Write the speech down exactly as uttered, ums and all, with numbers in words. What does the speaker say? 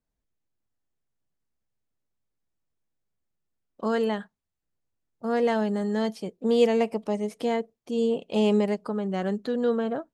Hola, hola, buenas noches. Mira, lo que pasa es que a ti eh, me recomendaron tu número